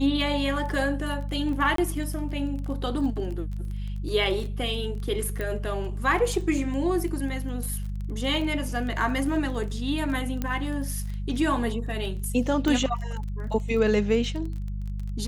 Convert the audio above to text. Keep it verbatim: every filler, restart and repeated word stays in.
E aí ela canta, tem vários Hillsong, tem por todo mundo. E aí tem que eles cantam vários tipos de música, os mesmos gêneros, a mesma melodia, mas em vários idiomas diferentes. Então tu já ouviu Elevation?